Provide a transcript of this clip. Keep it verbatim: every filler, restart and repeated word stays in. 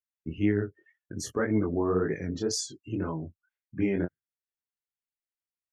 here and spreading the word and just, you know, being a